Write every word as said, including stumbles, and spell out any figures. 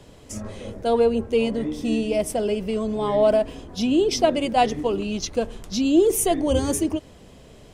Então eu entendo que essa lei veio numa hora de instabilidade política, de insegurança, inclusive.